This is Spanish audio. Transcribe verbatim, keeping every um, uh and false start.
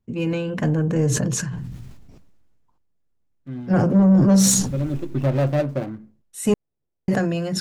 Vienen cantantes de salsa. No, Mm, no, no s- Me gusta mucho escuchar la salsa. sí, también